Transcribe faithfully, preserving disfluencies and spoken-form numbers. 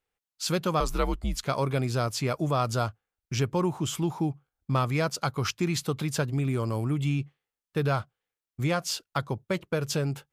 Svetová zdravotnícka organizácia uvádza, že poruchu sluchu má viac ako štyristotridsať miliónov ľudí, teda viac ako päť percent